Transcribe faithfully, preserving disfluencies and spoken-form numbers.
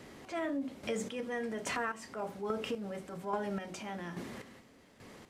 is given the task of working with the volume antenna.